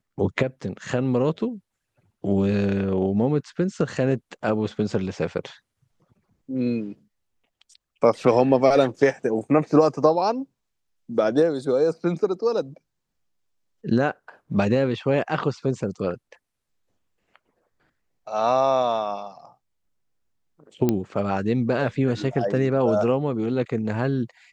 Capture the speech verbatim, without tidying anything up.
والكابتن خان مراته، و... ومامة سبنسر خانت ابو سبنسر اللي سافر. امم بس هم فعلا في احت... وفي نفس الوقت طبعا بعدها بشويه سبنسر اتولد. لا بعدها بشويه اخو سبنسر اتولد. اه اخوه. فبعدين بقى في مشاكل تانية بقى اللعيبه ودراما، بيقول لك ان هل